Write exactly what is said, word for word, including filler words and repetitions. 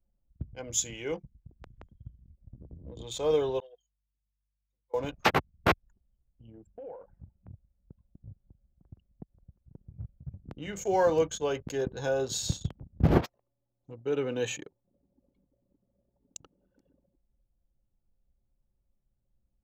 M C U. There's this other little component, U four. U four looks like it has a bit of an issue.